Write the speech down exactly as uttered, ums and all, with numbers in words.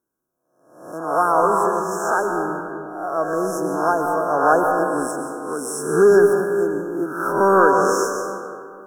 And wow, it was an exciting, amazing life, a life that was, was lived and encouraged.